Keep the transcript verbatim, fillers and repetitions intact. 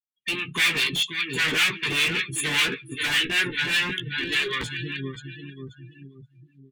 in college for a period for rather than